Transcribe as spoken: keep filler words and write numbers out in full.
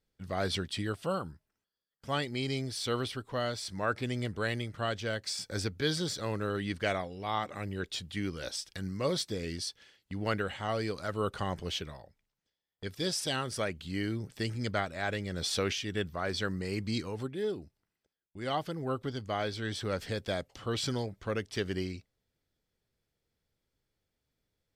advisor to your firm. Client meetings, service requests, marketing and branding projects. As a business owner, you've got a lot on your to-do list, and most days you wonder how you'll ever accomplish it all. If this sounds like you, thinking about adding an associate advisor may be overdue. We often work with advisors who have hit that personal productivity